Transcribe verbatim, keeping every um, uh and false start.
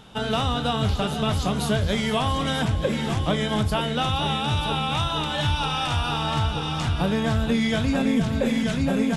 الله داشت از بس شمس ایوانه ای مطلع علی علی علی علی علی علی